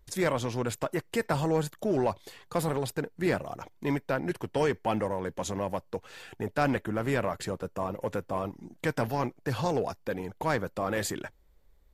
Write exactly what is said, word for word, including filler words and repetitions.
vierasosuudesta ja ketä haluaisit kuulla Kasarilasten vieraana. Nimittäin nyt kun toi Pandoran-lipas on avattu, niin tänne kyllä vieraaksi otetaan, otetaan ketä vaan te haluatte, niin kaivetaan esille.